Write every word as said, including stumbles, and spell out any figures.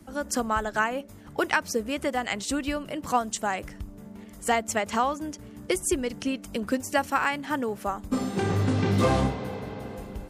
zur Malerei und absolvierte dann ein Studium in Braunschweig. Seit zweitausend ist sie Mitglied im Künstlerverein Hannover.